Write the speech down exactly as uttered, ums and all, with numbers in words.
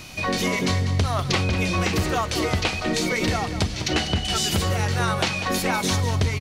Yeah, uh, get laced up, kid. Straight up. I'm the Staten Island, South Shore, baby.